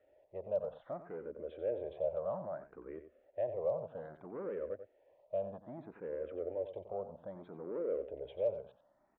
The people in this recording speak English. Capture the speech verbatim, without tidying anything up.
It never struck her that Miss Vesey had her own life to lead and her own affairs to worry over, and that these affairs were the most important things in the world to Miss Vesey.